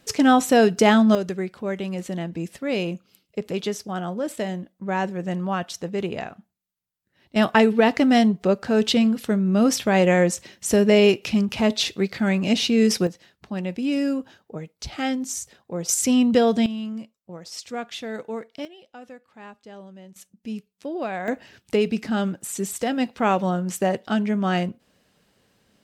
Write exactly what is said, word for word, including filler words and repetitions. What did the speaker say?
can also download the recording as an M P three if they just want to listen rather than watch the video. Now, I recommend book coaching for most writers so they can catch recurring issues with point of view or tense or scene building or structure or any other craft elements before they become systemic problems that undermine